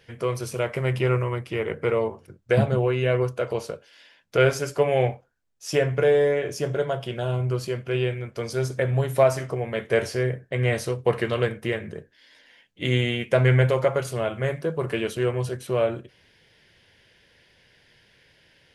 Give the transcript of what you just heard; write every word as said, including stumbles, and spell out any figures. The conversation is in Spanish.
Entonces, ¿será que me quiere o no me quiere? Pero déjame, voy y hago esta cosa. Entonces es como siempre, siempre maquinando, siempre yendo. Entonces es muy fácil como meterse en eso porque uno lo entiende. Y también me toca personalmente porque yo soy homosexual